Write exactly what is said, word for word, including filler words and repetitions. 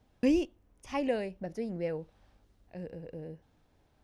เฮ้ยใช่เลยแบบเจ้าหญิงเวลเออเออเออ